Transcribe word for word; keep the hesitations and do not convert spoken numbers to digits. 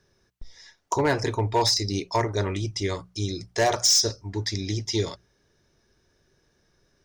Come altri composti di organolitio, il terz-butillitio